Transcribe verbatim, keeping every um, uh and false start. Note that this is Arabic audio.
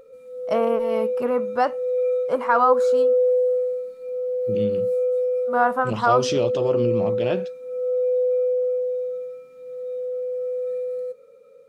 آه كريبات، الحواوشي. مم. بعرف اعمل الحواوشي حواوشي. يعتبر من المعجنات.